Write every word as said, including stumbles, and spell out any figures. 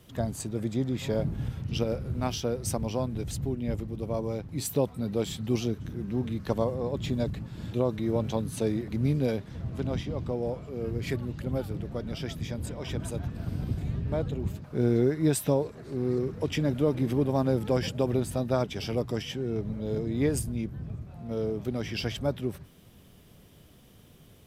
Mieszkańcy dowiedzieli się, że nasze samorządy wspólnie wybudowały istotny, dość duży, długi odcinek drogi łączącej gminy. Wynosi około siedmiu kilometrów, dokładnie sześć tysięcy osiemset metrów. Jest to odcinek drogi wybudowany w dość dobrym standardzie. Szerokość jezdni wynosi sześć metrów.